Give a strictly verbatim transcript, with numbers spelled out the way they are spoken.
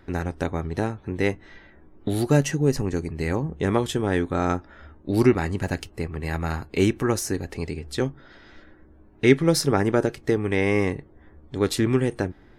나눴다고 합니다. 근데 우가 최고의 성적인데요. 야마구치 마유가 우를 많이 받았기 때문에 아마 A 플러스 같은 게 되겠죠. A 플러스를 많이 받았기 때문에 누가 질문을 했다면